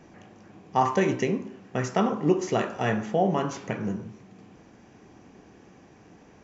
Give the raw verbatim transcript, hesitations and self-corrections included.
after eating my stomach looks like I am four months pregnant